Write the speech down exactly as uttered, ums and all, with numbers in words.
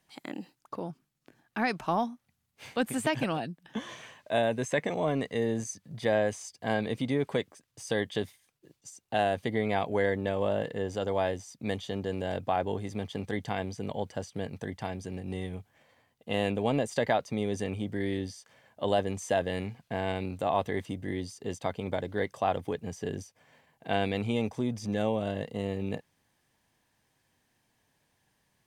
And cool. All right, Paul. What's the second one? Uh, the second one is just um, if you do a quick search of uh, figuring out where Noah is otherwise mentioned in the Bible. He's mentioned three times in the Old Testament and three times in the New. And the one that stuck out to me was in Hebrews eleven seven. Um, the author of Hebrews is talking about a great cloud of witnesses. Um, and he includes Noah in